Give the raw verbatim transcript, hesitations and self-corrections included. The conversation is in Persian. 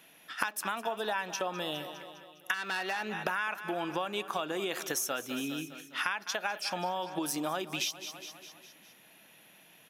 حتما قابل انجامه. عملاً برق به عنوان یک کالای اقتصادی هر چقدر شما گزینه‌های بیشتر